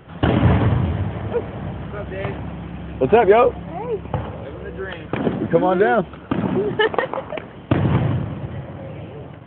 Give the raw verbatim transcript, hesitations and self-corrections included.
What's up, Dave? What's up, yo? Hey. Living the dream. Come on down.